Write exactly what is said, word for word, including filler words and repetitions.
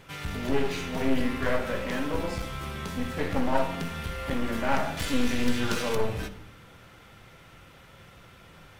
which way you grab the handles, you pick them up and you're not in danger of